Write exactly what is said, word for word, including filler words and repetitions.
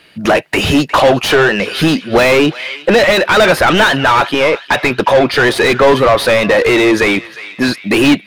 like the Heat culture and the Heat way. And, and like I said, I'm not knocking it. I think the culture is, it goes without saying that it is a, this, the Heat